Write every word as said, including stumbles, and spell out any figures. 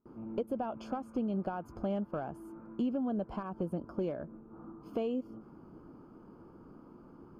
It's about trusting in God's plan for us, even when the path isn't clear. Faith,